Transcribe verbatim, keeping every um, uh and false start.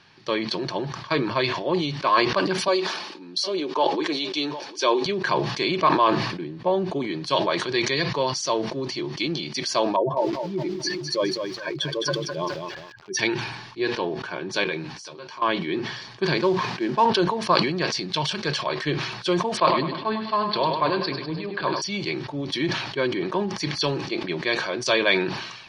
對總統係唔係可以大筆一揮，唔需要國會嘅意見，就要求幾百萬聯邦僱員作為佢哋嘅一個受僱條件而接受某項醫療程序，提出咗質疑。佢稱呢一道強制令走得太遠。佢提到聯邦最高法院日前作出嘅裁決，最高法院推翻咗拜登政府要求私營僱主讓員工接種疫苗嘅強制令。